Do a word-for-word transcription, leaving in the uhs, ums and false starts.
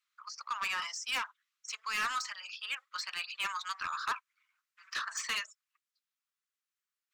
justo como yo decía, si pudiéramos elegir, pues elegiríamos no trabajar. Entonces,